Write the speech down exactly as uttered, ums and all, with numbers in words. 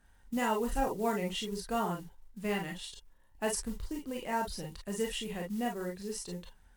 Now, without warning, she was gone, vanished, as completely absent as if she had never existed.